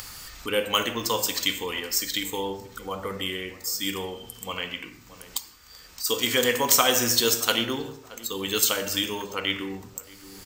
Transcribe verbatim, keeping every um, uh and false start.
We're at multiples of sixty-four here, sixty-four, one twenty-eight, zero, one ninety-two. So if your network size is just thirty-two, so we just write zero, thirty-two,